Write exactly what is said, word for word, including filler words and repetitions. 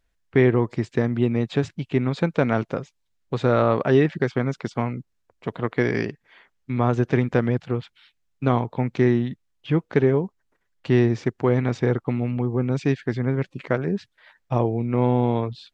pero que estén bien hechas y que no sean tan altas. O sea, hay edificaciones que son, yo creo que de más de treinta metros. No, con que yo creo que se pueden hacer como muy buenas edificaciones verticales a unos